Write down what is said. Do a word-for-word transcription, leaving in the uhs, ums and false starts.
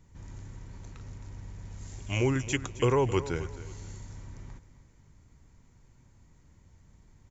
мультик роботы